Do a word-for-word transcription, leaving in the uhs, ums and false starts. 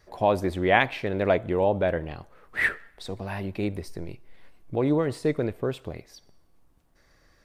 caused this reaction, and they're like, you're all better now. Whew, I'm so glad you gave this to me. Well, you weren't sick in the first place.